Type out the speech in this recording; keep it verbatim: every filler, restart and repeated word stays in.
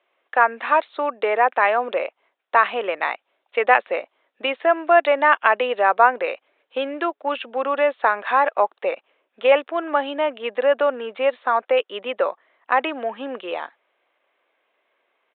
ᱠᱟᱱᱫᱷᱟᱨ ᱥᱩᱨ ᱰᱮᱨᱟ ᱛᱟᱭᱚᱢ ᱨᱮ ᱛᱟᱦᱮᱸ ᱞᱮᱱᱟᱭ ᱪᱮᱫᱟᱜ ᱥᱮ ᱫᱤᱥᱚᱢᱵᱚᱨ ᱨᱮᱱᱟᱜ ᱟᱹᱰᱤ ᱨᱟᱵᱟᱝ ᱨᱮ ᱦᱤᱱᱫᱩ ᱠᱩᱥ ᱵᱩᱨᱩ ᱨᱮ ᱥᱟᱸᱜᱷᱟᱨ ᱚᱠᱛᱮ ᱜᱮᱞᱯᱩᱱ ᱢᱟᱹᱦᱤᱱᱟᱹ ᱜᱤᱫᱽᱨᱟᱹ ᱫᱚ ᱱᱤᱡᱮᱨ ᱥᱟᱶᱛᱮ ᱤᱫᱤ ᱫᱚ ᱟᱹᱰᱤ ᱢᱩᱦᱤᱢ ᱜᱮᱭᱟ ᱾